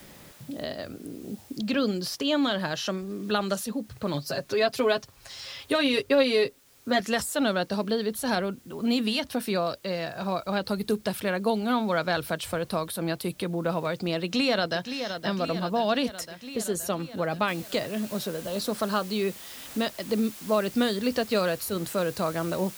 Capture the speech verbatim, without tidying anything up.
eh, grundstenar här som blandas ihop på något sätt. Och jag tror att jag är ju, jag är ju väldigt ledsen över att det har blivit så här. Och, och ni vet varför jag eh, har, har tagit upp det flera gånger om våra välfärdsföretag som jag tycker borde ha varit mer reglerade, reglerade än vad de har varit. Reglerade, reglerade, precis som reglerade. Våra banker och så vidare. I så fall hade ju det varit möjligt att göra ett sunt företagande och